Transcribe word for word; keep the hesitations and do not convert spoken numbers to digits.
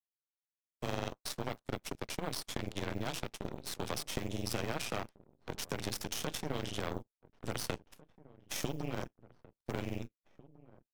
to słowa, które przytoczyłaś z księgi Jeremiasza, czy słowa z księgi Izajasza, czterdziesty trzeci rozdział, werset siódmy, w którym